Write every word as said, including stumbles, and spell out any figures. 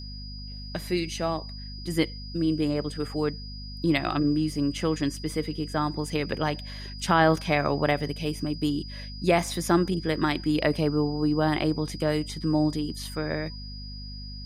a food shop? Does it mean being able to afford, you know, I'm using children's specific examples here, but like childcare or whatever the case may be? Yes, for some people it might be, okay, well, we weren't able to go to the Maldives for